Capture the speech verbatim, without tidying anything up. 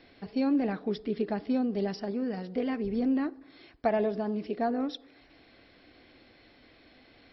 de la justificación de las ayudas de la vivienda para los damnificados